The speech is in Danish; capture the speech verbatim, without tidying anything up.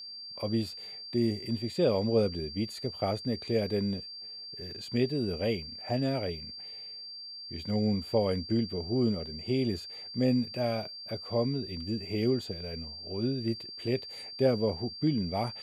Og hvis det inficerede område er blevet hvidt, skal præsten erklære den øh, smittede ren. Han er ren. Hvis nogen får en byld på huden, og den heles, men der er kommet en hvid hævelse eller en rød-hvid plet, der hvor bylden var,